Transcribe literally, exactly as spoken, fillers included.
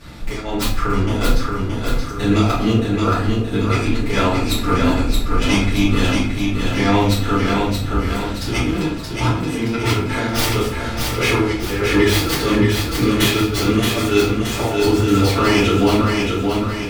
gallons per minute per minute in the in the in the heat gallons per minute per G P M gallons per gallons per minute even the past the pressure system system should follow within this range of one range of one range